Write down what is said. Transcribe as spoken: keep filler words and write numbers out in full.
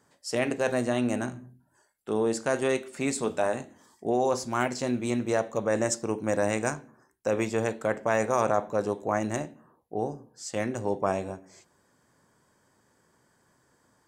Send करने जाएंगे ना तो इसका जो एक फ़ीस होता है वो smart chain B N B आपका बैलेंस के रूप में रहेगा, तभी जो है कट पाएगा और आपका जो कॉइन है वो सेंड हो पाएगा।